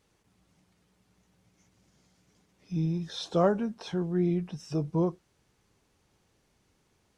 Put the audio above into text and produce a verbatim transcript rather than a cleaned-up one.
He started to read the book.